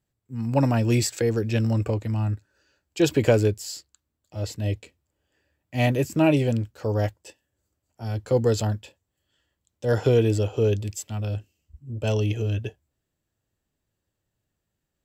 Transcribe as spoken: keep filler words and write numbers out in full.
one of my least favorite Gen one Pokemon, just because it's a snake. And it's not even correct. Uh, Cobras aren't, their hood is a hood, it's not a belly hood.